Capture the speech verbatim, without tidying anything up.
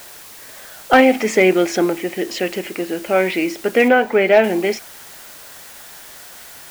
I have disabled some of the certificate authorities, but they're not greyed out in this.